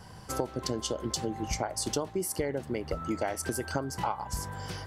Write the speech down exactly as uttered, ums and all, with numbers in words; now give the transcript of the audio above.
full potential until you try. So don't be scared of makeup, you guys, because it comes off.